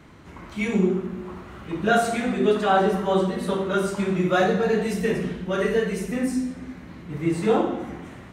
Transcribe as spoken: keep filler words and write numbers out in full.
Q, the plus Q because charge is positive, so plus Q divided by the distance. What is the distance? It is your